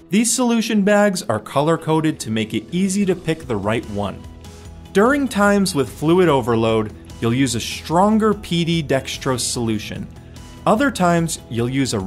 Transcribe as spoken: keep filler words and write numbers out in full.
These solution bags are color-coded to make it easy to pick the right one. During times with fluid overload, you'll use a stronger P D dextrose solution. Other times, you'll use a